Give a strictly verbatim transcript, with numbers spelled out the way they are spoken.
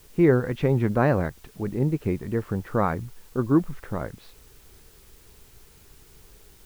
Here, a change of dialect would indicate a different tribe or group of tribes.